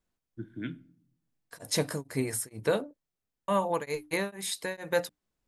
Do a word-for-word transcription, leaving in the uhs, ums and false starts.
Hı hı. Çakıl kıyısıydı. Aa, oraya işte beton